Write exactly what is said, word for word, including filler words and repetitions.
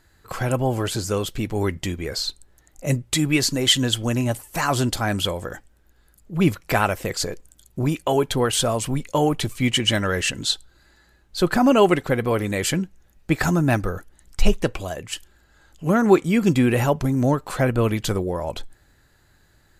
Credible versus those people who are dubious. And Dubious Nation is winning a thousand times over. We've got to fix it. We owe it to ourselves. We owe it to future generations. So come on over to Credibility Nation. Become a member. Take the pledge. Learn what you can do to help bring more credibility to the world.